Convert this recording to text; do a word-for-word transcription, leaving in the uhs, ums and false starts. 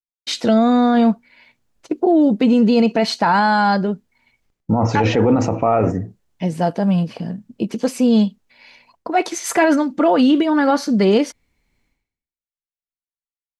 estranho, tipo pedindo dinheiro emprestado. Nossa, já chegou nessa fase? Exatamente, cara. E tipo assim, como é que esses caras não proíbem um negócio desse?